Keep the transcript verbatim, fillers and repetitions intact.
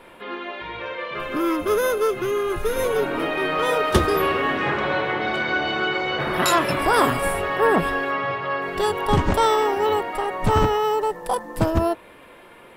Ah, class.